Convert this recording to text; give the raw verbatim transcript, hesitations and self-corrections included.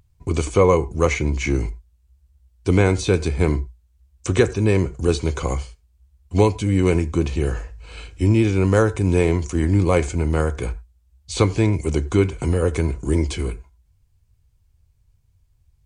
with a fellow Russian Jew. The man said to him, "Forget the name Reznikov. It won't do you any good here. You need an American name for your new life in America, something with a good American ring to it."